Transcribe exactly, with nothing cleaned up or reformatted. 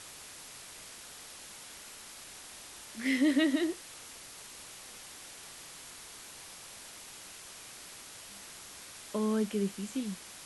¡Ay, qué difícil!